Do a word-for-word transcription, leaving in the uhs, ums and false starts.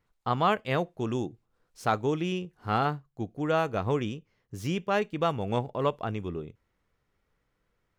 আমাৰ এওঁক কলো ছাগলী হাঁহ কুকুৰা গাহৰি যি পাই কিবা মঙহ অলপ আনিবলৈ